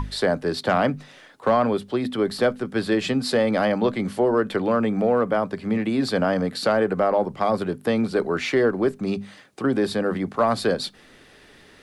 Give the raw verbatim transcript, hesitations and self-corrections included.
At this time, Cron was pleased to accept the position, saying, "I am looking forward to learning more about the communities, and I am excited about all the positive things that were shared with me through this interview process."